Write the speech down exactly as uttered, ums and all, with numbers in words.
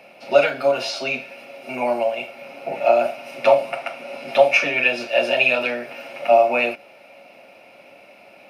Let her go to sleep normally. Uh, don't don't treat it as, as any other uh, way of